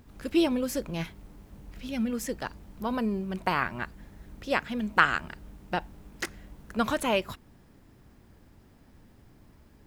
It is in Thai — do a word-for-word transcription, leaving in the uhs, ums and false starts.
คือพี่ยังไม่รู้สึกไงพี่ยังไม่รู้สึกอะว่ามันมันต่างอะพี่อยากให้มันต่างอะแบบน้องเข้าใจ